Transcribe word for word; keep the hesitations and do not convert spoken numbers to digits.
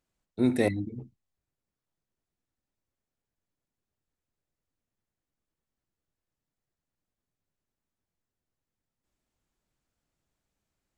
Entendo.